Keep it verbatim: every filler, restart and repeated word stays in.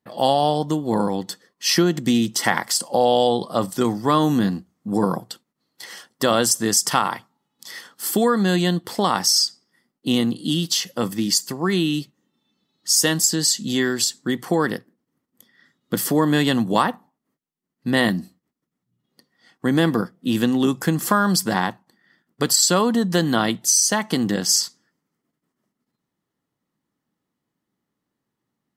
all the world should be taxed, all of the Roman world. Does this tie? Four million plus in each of these three census years reported. But four million what? Men. Remember, even Luke confirms that, but so did the Knight Secundus.